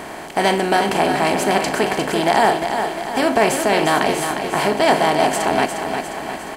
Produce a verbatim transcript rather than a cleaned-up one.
And then the mum came home, so they had to quickly clean it up. They were both so nice. I hope they are there next time.